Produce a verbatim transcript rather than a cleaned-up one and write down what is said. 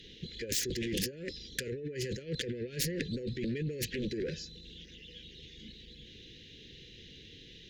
que s'utilitzà carbó vegetal com a base del pigment de les pintures.